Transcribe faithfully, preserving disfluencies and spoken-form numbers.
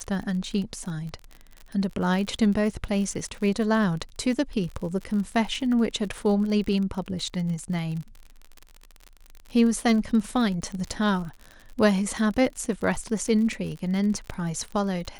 and Cheapside, and obliged in both places to read aloud to the people the confession which had formerly been published in his name. He was then confined to the Tower, where his habits of restless intrigue and enterprise followed